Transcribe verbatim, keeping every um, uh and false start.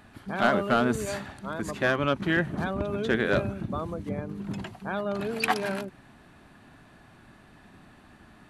Alright, we found this this cabin up here. Hallelujah. Check it out. Bum again. Hallelujah.